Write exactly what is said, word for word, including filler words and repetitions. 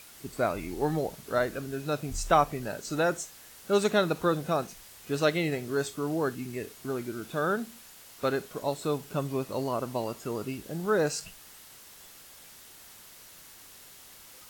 its value or more, right? I mean, there's nothing stopping that. So that's those are kind of the pros and cons. Just like anything, risk reward, you can get really good return, but it also comes with a lot of volatility and risk.